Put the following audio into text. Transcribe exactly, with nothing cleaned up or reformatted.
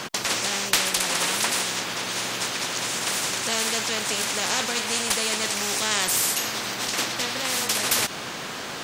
Hanggang twenty-eight na. Ah, birthday ni Dianet bukas.